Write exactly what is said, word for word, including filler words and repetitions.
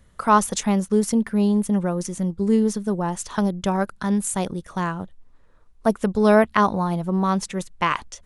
Across the translucent greens and roses and blues of the west hung a dark, unsightly cloud, like the blurred outline of a monstrous bat